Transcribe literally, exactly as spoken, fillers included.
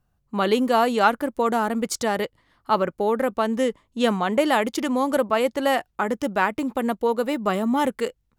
Malinga yorker போட ஆரம்பிச்சுட்டாரு, அவர் போடுற பந்து என் மண்டைல அடிச்சிடுமோங்கற பயத்துல அடுத்து பேட்டிங் பண்ண போகவே பயமா இருக்கு.